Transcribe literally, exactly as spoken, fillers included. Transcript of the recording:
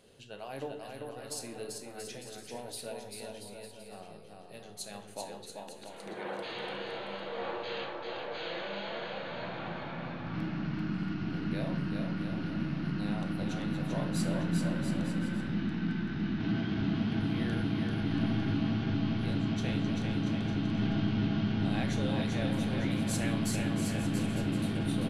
An idle, an idle, I see this, I change the throttle setting, the engine, uh, engine sound follows, follows, follows. There we go, go, go. Now, if I change the throttle setting, setting, setting, here, here, the engine change, change, change. Uh, actually, I have three sound, sound, sound, sound.